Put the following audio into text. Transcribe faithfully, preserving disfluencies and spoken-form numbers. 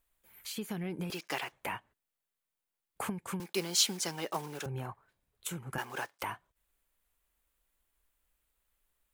시선을 내리깔았다. 쿵쿵 뛰는 심장을 억누르며 준우가 물었다.